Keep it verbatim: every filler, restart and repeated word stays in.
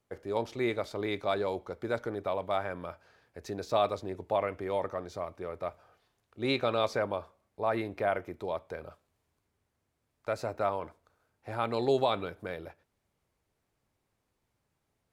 Onko liigassa liikaa joukkoja, pitäisikö niitä olla vähemmän, että sinne saataisiin niinku parempia organisaatioita. Liigan asema lajin kärkituotteena. Tässä tämä on. Hehän on luvannut meille.